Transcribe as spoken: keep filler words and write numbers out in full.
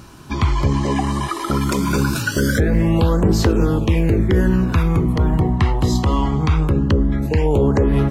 Em muốn sự bình yên anh phải sống vô đời.